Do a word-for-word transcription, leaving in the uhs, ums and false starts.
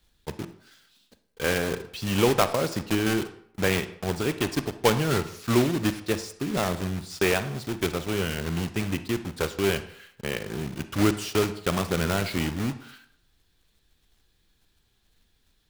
Euh, puis l'autre affaire, c'est que, ben, on dirait que, tu sais, pour pogner un flow d'efficacité dans une séance, là, que ce soit un, un meeting d'équipe ou que ce soit euh, toi tout seul qui commence le ménage chez vous,